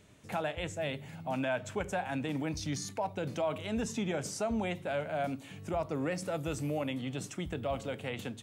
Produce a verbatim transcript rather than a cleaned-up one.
Color S A on uh, Twitter, and then once you spot the dog in the studio somewhere uh, um, throughout the rest of this morning, you just tweet the dog's location to